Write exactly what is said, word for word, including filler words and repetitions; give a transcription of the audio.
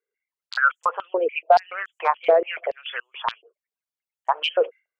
a los pozos municipales que hace años que no se usan. También los